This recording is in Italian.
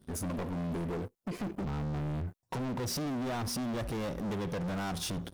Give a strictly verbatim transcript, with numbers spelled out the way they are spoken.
Io sono proprio un debole. Mamma mia. Comunque Silvia, Silvia che deve perdonarci